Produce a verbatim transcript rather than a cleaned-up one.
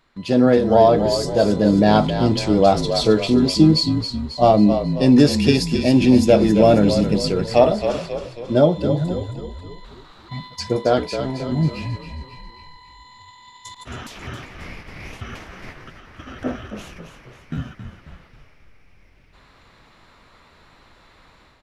generate logs that are then mapped into Elasticsearch indices. Um, in this case, the engines that we run are Zeek and Suricata. No, don't have it. Let's go back to Mike.